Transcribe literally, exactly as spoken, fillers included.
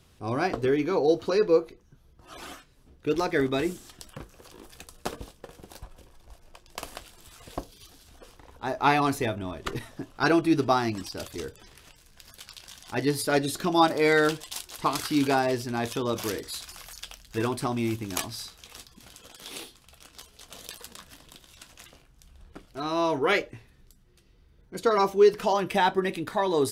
All right, there you go. Old playbook. Good luck, everybody. I, I honestly have no idea. I don't do the buying and stuff here. I just I just come on air, talk to you guys, and I fill up breaks. They don't tell me anything else. All right. I'm going to start off with Colin Kaepernick and Carlos